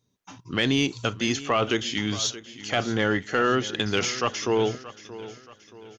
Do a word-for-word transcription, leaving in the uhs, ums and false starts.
Many of these projects use catenary curves in their structural